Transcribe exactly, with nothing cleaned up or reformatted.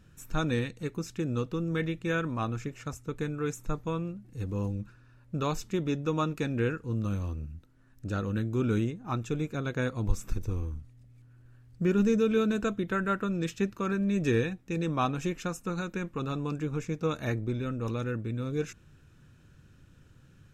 স্থানে একুশটি নতুন মেডিকেয়ার মানসিক স্বাস্থ্য কেন্দ্র স্থাপন এবং দশটি বিদ্যমান কেন্দ্রের উন্নয়ন, যার অনেকগুলোই আঞ্চলিক এলাকায় অবস্থিত। বিরোধী দলীয় নেতা পিটার ডাটন নিশ্চিত করেননি যে তিনি মানসিক স্বাস্থ্য খাতে প্রধানমন্ত্রী ঘোষিত এক বিলিয়ন ডলারের বিনিয়োগের